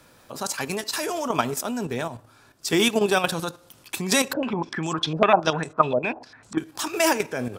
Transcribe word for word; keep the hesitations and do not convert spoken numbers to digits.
그래서 자기네 차용으로 많이 썼는데요. 제이 공장을 쳐서 굉장히 큰 규모로 증설한다고 했던 거는 판매하겠다는 거예요.